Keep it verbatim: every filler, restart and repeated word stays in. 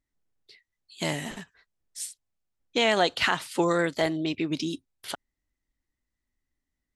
Yeah. Yeah, like half four, then maybe we'd eat